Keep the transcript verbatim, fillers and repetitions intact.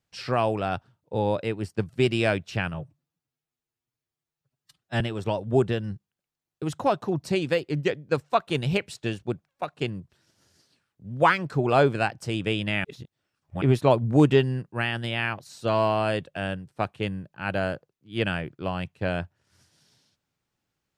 controller, or it was the video channel. And it was like wooden. It was quite a cool T V. The fucking hipsters would fucking wank all over that T V now. It was like wooden round the outside and fucking had a, you know, like, uh,